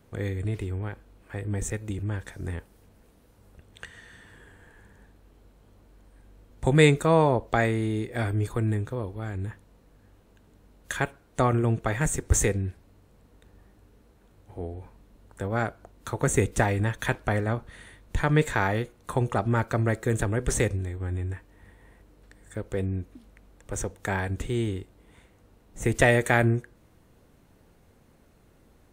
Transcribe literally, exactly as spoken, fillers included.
เออนี่ดีว่าไมเซ็ตดีมากครับนะฮะผมเองก็ไปมีคนหนึ่งก็บอกว่านะคัดตอนลงไป ห้าสิบเปอร์เซ็นต์ โอ้โหแต่ว่าเขาก็เสียใจนะคัดไปแล้วถ้าไม่ขายคงกลับมากำไรเกิน สามร้อยเปอร์เซ็นต์ ในวันนี้นะก็เป็นประสบการณ์ที่เสียใจอาการ